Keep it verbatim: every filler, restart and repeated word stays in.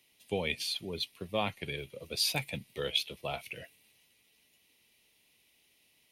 voice was provocative of a second burst of laughter.